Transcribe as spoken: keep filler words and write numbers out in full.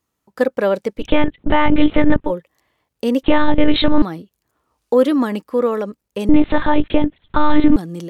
Locker പ്രവർത്തിപ്പിക്കാൻ ബാങ്കിൽ ചെന്നപ്പോൾ എനിക്ക് ആകെ വിഷമമായി. ഒരു മണിക്കൂറോളം എന്നെ സഹായിക്കാൻ ആരും വന്നില്ല.